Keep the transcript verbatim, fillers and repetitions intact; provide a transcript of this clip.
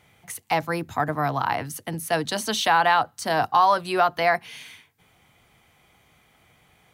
every part of our lives. And so just a shout out to all of you out there.